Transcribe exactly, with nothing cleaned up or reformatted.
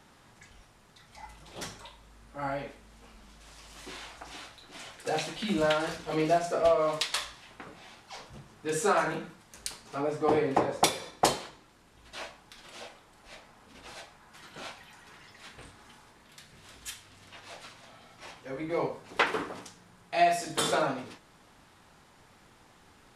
Alright. That's the key line. I mean, that's the, uh, the Sony. Now let's go ahead and test it. There we go. Acid Dasani.